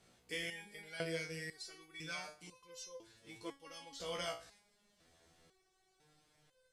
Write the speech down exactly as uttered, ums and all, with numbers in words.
en, en el área de salubridad, incluso incorporamos ahora